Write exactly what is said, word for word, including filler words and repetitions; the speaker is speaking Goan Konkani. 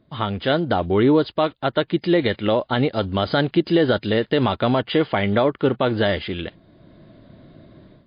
हांगच्यान दाबोळी वचपाक आतां कितले घेतलो आनी अदमासान कितले जातले तें म्हाका मातशें फायंड आवट करपाक जाय आशिल्लें.